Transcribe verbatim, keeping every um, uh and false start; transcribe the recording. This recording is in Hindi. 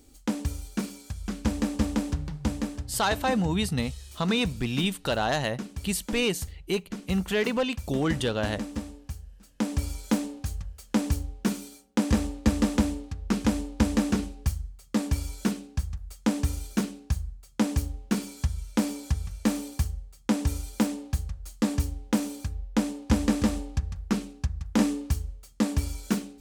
साई-फाई मूवीज ने हमें ये बिलीव कराया है कि स्पेस एक इनक्रेडिबली कोल्ड जगह है।